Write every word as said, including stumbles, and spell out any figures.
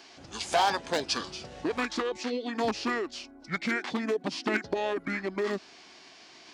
It's fine to protest. That makes absolutely no sense. You can't clean up a state by being a menace.